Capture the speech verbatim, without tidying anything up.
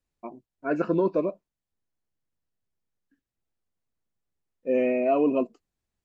آه. عايز اخد نقطه بقى. آه، اول غلطه.